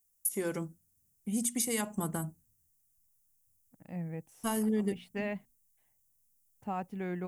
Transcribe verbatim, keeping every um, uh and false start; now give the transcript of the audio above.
istiyorum. Hiçbir şey yapmadan. Evet Sadece ama öyle. işte tatil öyle